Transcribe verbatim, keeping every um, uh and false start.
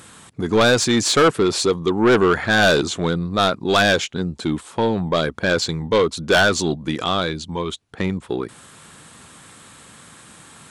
The glassy surface of the river has, when not lashed into foam by passing boats, dazzled the eyes most painfully.